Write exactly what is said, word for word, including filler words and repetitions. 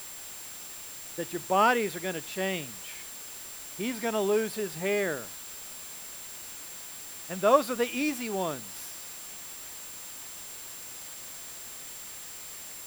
that your bodies are going to change. He's going to lose his hair. And those are the easy ones.